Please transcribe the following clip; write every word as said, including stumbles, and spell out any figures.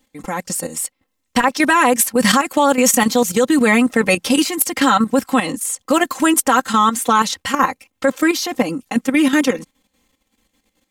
practices. Pack your bags with high-quality essentials you'll be wearing for vacations to come with Quince. Go to quince dot com slash pack for free shipping and three hundred